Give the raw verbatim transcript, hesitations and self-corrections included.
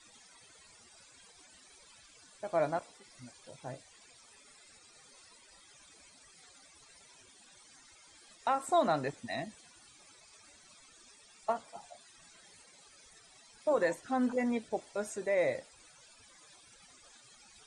だからなくしてみてください。あ、そうなんですね。あ、そうです。完全にポップスで、